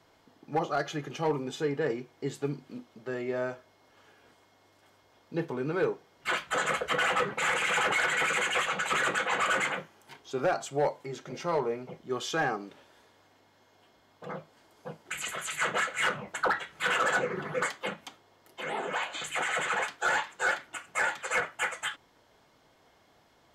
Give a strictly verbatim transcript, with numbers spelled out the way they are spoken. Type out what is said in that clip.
what's actually controlling the C D is the the uh, nipple in the middle. So that's what is controlling your sound.